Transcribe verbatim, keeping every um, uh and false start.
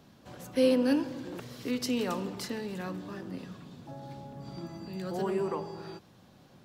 스페인은 일 층이 영 층이라고 하네요. 오 유로.